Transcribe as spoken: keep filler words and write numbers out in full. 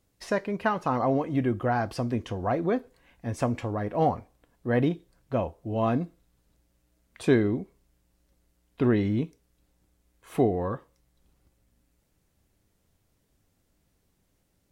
Second count time, I want you to grab something to write with and some to write on. Ready? Go. One, two, three, four,